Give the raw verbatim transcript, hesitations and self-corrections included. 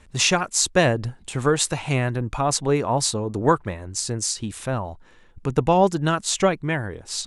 The shot sped, traversed the hand and possibly also the workman, since he fell, but the ball did not strike Marius.